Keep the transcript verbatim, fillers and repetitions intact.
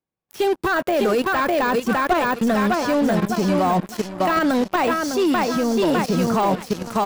天拍地雷加加一摆，两箱两千五，加两摆四箱四千块。